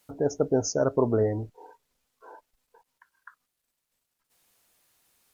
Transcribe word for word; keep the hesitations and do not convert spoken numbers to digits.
la testa a pensare a problemi.